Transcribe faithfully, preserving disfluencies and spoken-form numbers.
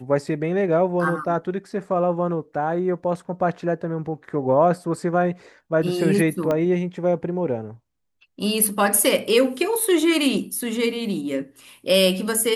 Vai ser bem legal, vou anotar Ah, tudo que você falar, eu vou anotar e eu posso compartilhar também um pouco que eu gosto. Você vai, vai do seu jeito isso. aí e a gente vai aprimorando. Isso pode ser. Eu, o que eu sugeri, sugeriria é que você